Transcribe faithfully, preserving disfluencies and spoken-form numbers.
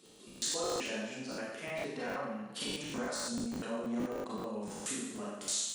Explosion engines that I panted down and came dressed in, you know, yellow glow of two lights.